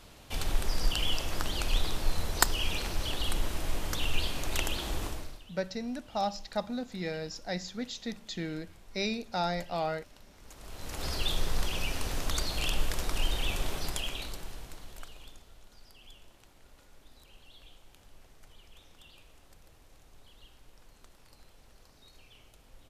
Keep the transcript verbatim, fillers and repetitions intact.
But in the past couple of years, I switched it to A I R.